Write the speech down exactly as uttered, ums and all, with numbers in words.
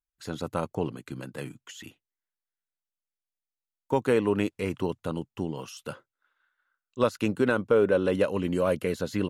tuhatyhdeksänsataakolmekymmentäyksi. Kokeiluni ei tuottanut tulosta. Laskin kynän pöydälle ja olin jo aikeissa silpoa